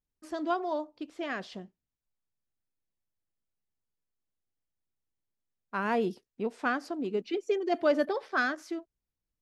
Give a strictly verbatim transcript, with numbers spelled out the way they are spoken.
Lançando o amor. O que que você acha? Ai, eu faço, amiga. Eu te ensino depois, é tão fácil.